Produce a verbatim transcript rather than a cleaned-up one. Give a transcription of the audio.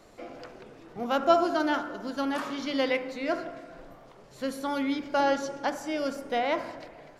On ne va pas vous en, a, vous en affliger la lecture. Ce sont huit pages assez austères